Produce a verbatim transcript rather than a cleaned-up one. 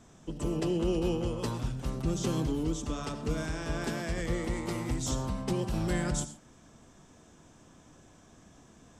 We somos papéis, documentos.